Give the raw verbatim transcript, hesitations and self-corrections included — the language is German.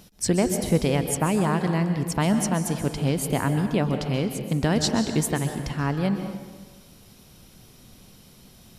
Zuletzt führte er zwei Jahre lang die zweiundzwanzig Hotels der Amedia Hotels in Deutschland, Österreich, Italien